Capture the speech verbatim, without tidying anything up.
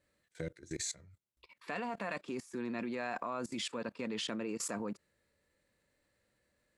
fertőzésen. Fel lehet erre készülni, mert ugye az is volt a kérdésem része, hogy